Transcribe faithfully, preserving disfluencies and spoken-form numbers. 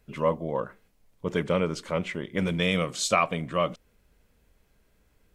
the drug war, what they've done to this country in the name of stopping drugs.